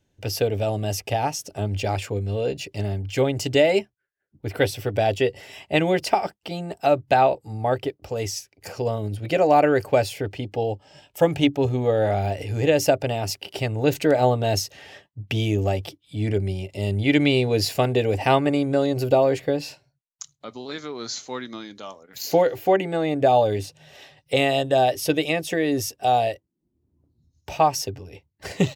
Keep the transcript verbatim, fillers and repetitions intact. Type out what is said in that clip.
Episode of L M S Cast. I'm Joshua Millage, and I'm joined today with Christopher Badgett, and we're talking about marketplace clones. We get a lot of requests for people from people who are uh, who hit us up and ask, "Can Lifter L M S be like Udemy?" And Udemy was funded with how many millions of dollars, Chris? I believe it was forty million dollars. For, forty million dollars, and uh, so the answer is uh, possibly.